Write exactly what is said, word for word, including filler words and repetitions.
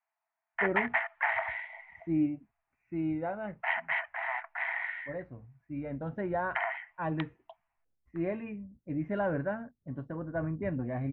Pero si, si dan por eso, si entonces ya al si él y, y dice la verdad, entonces vos te estás mintiendo, ya es